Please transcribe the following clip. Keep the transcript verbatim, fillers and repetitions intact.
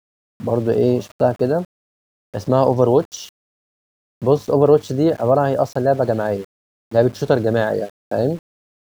برضو ايه شفتها كده اسمها اوفر واتش. بص اوفر واتش دي عباره عن هي اصلا لعبه جماعيه، لعبه شوتر جماعي يعني فاهم.